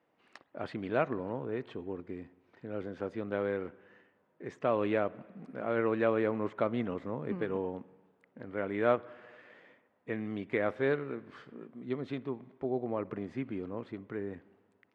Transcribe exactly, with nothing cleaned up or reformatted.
asimilarlo, ¿no? De hecho, porque tiene la sensación de haber estado ya, haber hollado ya unos caminos, ¿no? Mm. Pero en realidad, en mi quehacer, yo me siento un poco como al principio, ¿no? Siempre